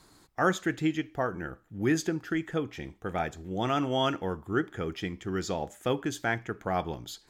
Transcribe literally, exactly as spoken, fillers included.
Our strategic partner, Wisdom Tree Coaching, provides one-on-one or group coaching to resolve focus factor problems.